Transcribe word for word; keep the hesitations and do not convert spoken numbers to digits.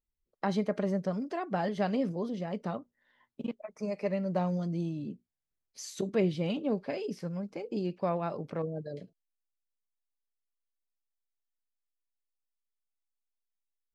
A gente apresentando um trabalho, já nervoso já e tal. E a tinha querendo dar uma de super gênio, o que é isso? Eu não entendi qual a- o problema dela.